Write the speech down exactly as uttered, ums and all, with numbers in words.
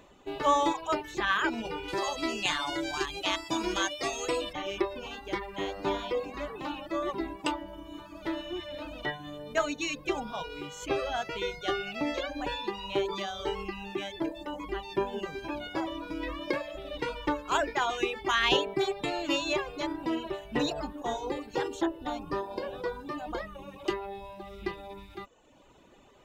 Có ấp xả mùi thơm ngào ngạt mà tôi để dành dài đôi với chú hồi xưa thì dần với mấy ngày giờ chú thật ở đời phải biết nghĩa nhân miếng khổ dám sách